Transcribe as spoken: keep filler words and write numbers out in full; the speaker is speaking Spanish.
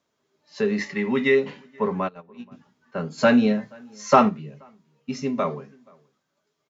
Se distribuye por Malaui, Tanzania, Zambia y Zimbabue.